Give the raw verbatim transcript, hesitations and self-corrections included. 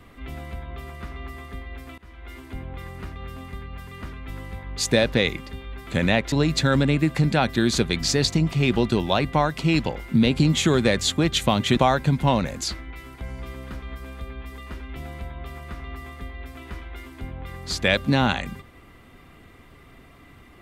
Step eight. Connect fully terminated conductors of existing cable to light bar cable, making sure that switch function bar components. Step nine.